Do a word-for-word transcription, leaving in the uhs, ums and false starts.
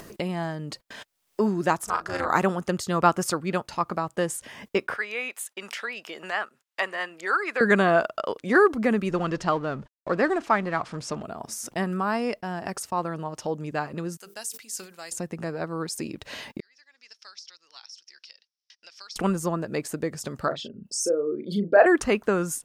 and ooh, that's not good, or I don't want them to know about this, or we don't talk about this. It creates intrigue in them. And then you're either gonna, you're gonna be the one to tell them, or they're gonna find it out from someone else. And my uh, ex-father-in-law told me that, and it was the best piece of advice I think I've ever received. You're either gonna be the first or the last with your kid. And the first one is the one that makes the biggest impression. So you better take those